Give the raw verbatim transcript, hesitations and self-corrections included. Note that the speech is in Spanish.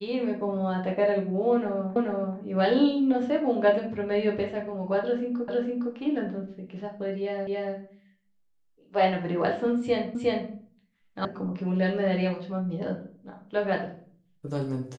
irme, como a atacar a alguno. Uno, igual, no sé, pues un gato en promedio pesa como cuatro o cinco cuatro o cinco kilos, entonces quizás podría, podría- bueno, pero igual son cien cien. No, como que un león me daría mucho más miedo. No, los gatos. Totalmente.